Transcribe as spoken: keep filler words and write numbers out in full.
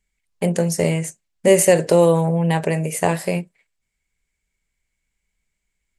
Entonces, debe ser todo un aprendizaje.